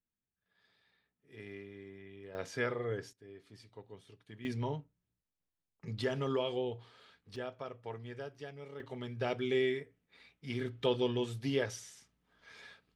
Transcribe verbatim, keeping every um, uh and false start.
eh, hacer este físico-constructivismo. Ya no lo hago, ya par- por mi edad ya no es recomendable ir todos los días,